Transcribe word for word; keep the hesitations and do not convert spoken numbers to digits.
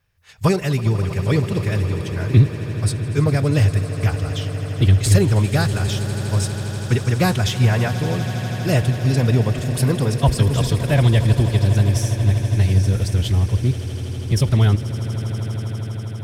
Vajon elég jó vagyok-e? Vajon tudok-e elég jól csinálni? Uh-huh. Az önmagában lehet egy gátlás. Igen. És szerintem ami gátlás, az, vagy, vagy a gátlás hiányától lehet, hogy az ember jobban tud fókuszálni. Nem tudom, ez abszolút, abszolút. Tehát erre mondják, hogy a túlképzett zenésznek nehéz ösztönösen alkotni. Én szoktam olyan